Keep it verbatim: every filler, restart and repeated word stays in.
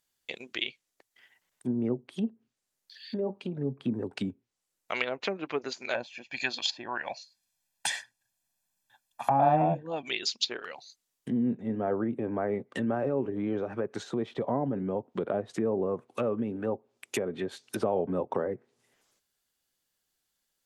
and B. Milky? Milky, milky, milky. I mean, I'm tempted to put this in S just because of cereal. I, I love me some cereal. In my re, in my in my elder years, I've had to switch to almond milk, but I still love. Well, I mean, milk kind of just is all milk, right?